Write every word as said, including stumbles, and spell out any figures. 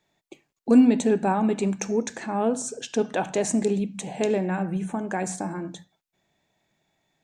Unmittelbar mit dem Tod Karls stirbt auch dessen Geliebte Helena wie von Geisterhand.